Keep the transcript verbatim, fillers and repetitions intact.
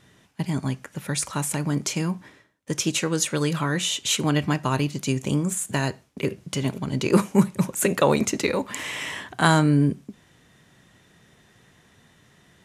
I didn't like the first class I went to. The teacher was really harsh. She wanted my body to do things that it didn't want to do. It wasn't going to do. Um,